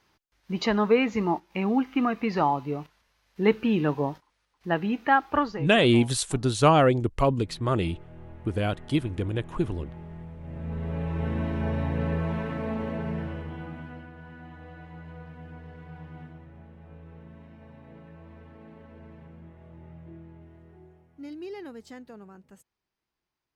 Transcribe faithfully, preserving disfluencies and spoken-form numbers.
Diciannovesimo e ultimo episodio. L'epilogo. La vita prosegue. Knaves for desiring the public's money without giving them an equivalent. Nel millenovecentonovantasei